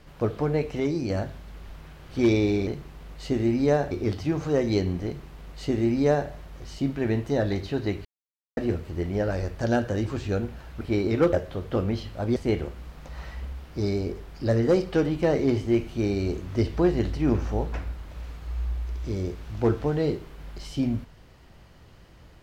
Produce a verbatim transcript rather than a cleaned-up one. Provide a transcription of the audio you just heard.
Porpone creía que se debía, el triunfo de Allende se debía simplemente al hecho de que, que tenía la tan alta difusión, que el otro Tomic había cero. Eh, la verdad histórica es de que después del triunfo, eh, Volpone sin